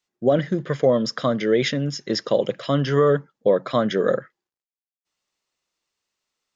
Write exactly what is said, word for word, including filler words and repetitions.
One who performs conjurations is called a conjurer or conjurer.